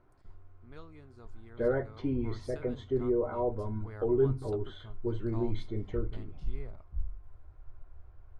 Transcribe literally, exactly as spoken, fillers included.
Millions of years DirecT's ago, second studio album, Olympos, was released in Turkey. Pangaea.